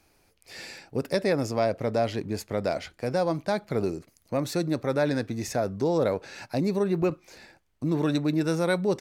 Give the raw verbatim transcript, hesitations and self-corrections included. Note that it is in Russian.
Вот это я называю продажи без продаж. Когда вам так продают, вам сегодня продали на пятьдесят долларов, они вроде бы, ну, вроде бы недозаработали.